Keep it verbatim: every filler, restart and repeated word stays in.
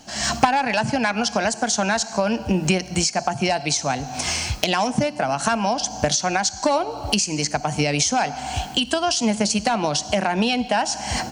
para relacionarnos con las personas con discapacidad visual. En la ONCE trabajamos personas con y sin discapacidad visual y todos necesitamos herramientas